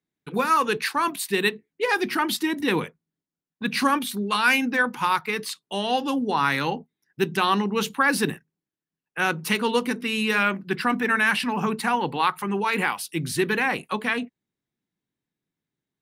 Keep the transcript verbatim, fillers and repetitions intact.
Well, the Trumps did it. Yeah, the Trumps did do it. The Trumps lined their pockets all the while that Donald was president. Uh, take a look at the uh, the Trump International Hotel, a block from the White House, Exhibit A. Okay.